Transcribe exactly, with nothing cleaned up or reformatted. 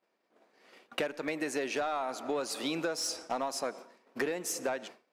Quero também desejar as boas-vindas à nossa grande cidade